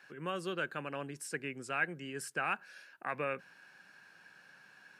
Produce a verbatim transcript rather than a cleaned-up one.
Immer so, da kann man auch nichts dagegen sagen, die ist da, aber